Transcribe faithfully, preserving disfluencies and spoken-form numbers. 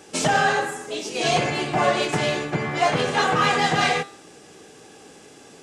Schatz, ich geh in die Politik, wenn ich auf meine Rechte